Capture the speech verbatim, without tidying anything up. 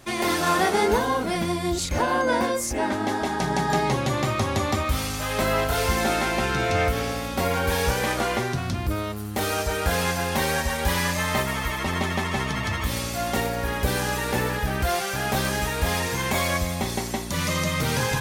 And out of an orange-colored sky.